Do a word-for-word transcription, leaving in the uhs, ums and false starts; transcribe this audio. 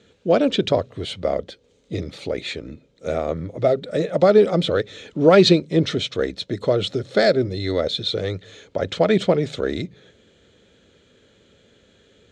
Why don't you talk to us about inflation, um, about, about it, I'm sorry, rising interest rates, because the Fed in the U S is saying by twenty twenty-three,